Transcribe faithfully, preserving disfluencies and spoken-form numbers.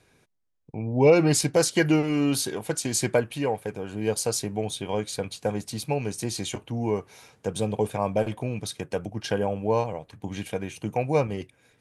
Ouais, mais c'est pas ce qu'il y a de. c'est- En fait, c'est c'est pas le pire, en fait. Je veux dire, ça, c'est bon. C'est vrai que c'est un petit investissement, mais c'est c'est surtout. Euh, t'as besoin de refaire un balcon parce que t'as beaucoup de chalets en bois. Alors, t'es pas obligé de faire des trucs en bois, mais